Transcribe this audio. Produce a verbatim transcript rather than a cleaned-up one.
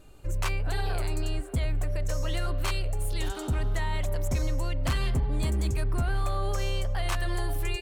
Я не из тех, кто хотел бы любви. Слишком крутая, чтоб с кем-нибудь. Нет никакой луи, а этому фри.